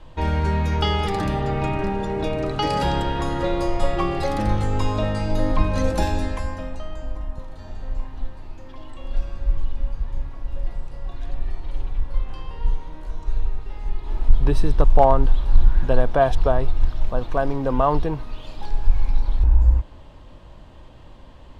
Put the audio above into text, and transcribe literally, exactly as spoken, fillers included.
This is the pond that I passed by while climbing the mountain.